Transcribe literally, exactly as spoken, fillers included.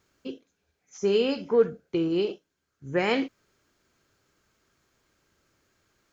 Say good day when